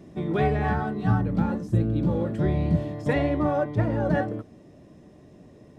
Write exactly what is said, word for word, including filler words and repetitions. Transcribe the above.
Way down yonder by the sycamore tree. Same old tale that the